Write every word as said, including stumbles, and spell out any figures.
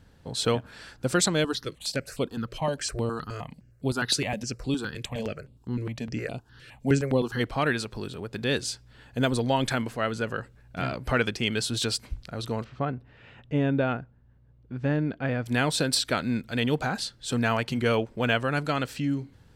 So yeah. the first time I ever st- stepped foot in the parks were um, was actually at Disapalooza in twenty eleven when we did the uh, Wizarding World of Harry Potter Disapalooza with the Diz. And that was a long time before I was ever uh, yeah. part of the team. This was just, I was going for fun. And uh, then I have now since gotten an annual pass. So now I can go whenever. And I've gone a few